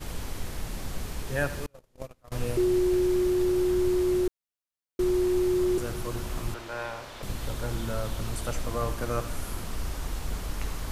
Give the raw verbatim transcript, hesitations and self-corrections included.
يا اخويا اخبارك عامل ايه؟ زي الفل الحمد لله. شغال في المستشفى بقى وكده.